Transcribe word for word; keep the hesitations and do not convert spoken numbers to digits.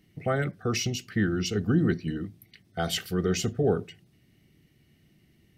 compliant person's peers agree with you, ask for their support.